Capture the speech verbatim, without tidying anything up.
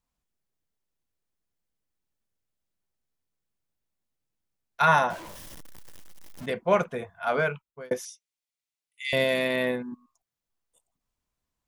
Ah, deporte. A ver, pues en,